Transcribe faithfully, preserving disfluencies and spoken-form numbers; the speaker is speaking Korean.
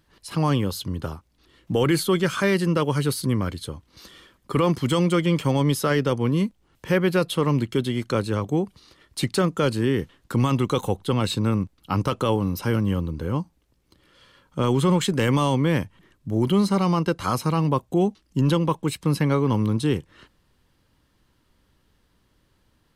상황이었습니다. 머릿속이 하얘진다고 하셨으니 말이죠. 그런 부정적인 경험이 쌓이다 보니 패배자처럼 느껴지기까지 하고 직장까지 그만둘까 걱정하시는 안타까운 사연이었는데요. 우선 혹시 내 마음에 모든 사람한테 다 사랑받고 인정받고 싶은 생각은 없는지